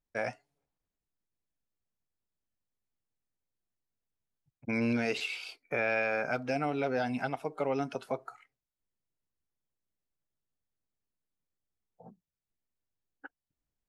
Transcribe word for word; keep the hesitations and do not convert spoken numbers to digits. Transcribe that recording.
آه، ماشي. آه، أبدأ أنا ولا يعني أنا أفكر ولا أنت تفكر؟